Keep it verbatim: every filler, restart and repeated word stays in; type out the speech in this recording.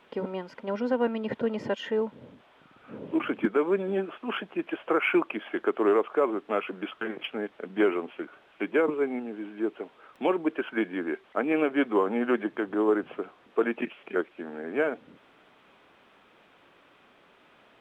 в Минск. Неужели за вами никто не сошил? Слушайте, да вы не слушайте эти страшилки все, которые рассказывают наши бесконечные беженцы. Следят за ними везде там. Может быть, и следили. Они на виду, они люди, как говорится, политически активные. Я